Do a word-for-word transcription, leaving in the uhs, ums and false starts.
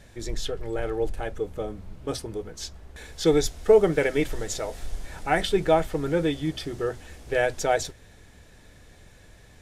using certain lateral type of um, muscle movements. So this program that I made for myself, I actually got from another YouTuber that I